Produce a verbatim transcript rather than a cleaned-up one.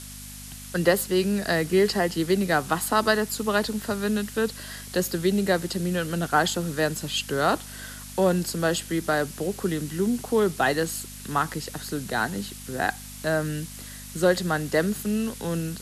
Und deswegen äh, gilt halt, je weniger Wasser bei der Zubereitung verwendet wird, desto weniger Vitamine und Mineralstoffe werden zerstört. Und zum Beispiel bei Brokkoli und Blumenkohl, beides mag ich absolut gar nicht, ähm, sollte man dämpfen und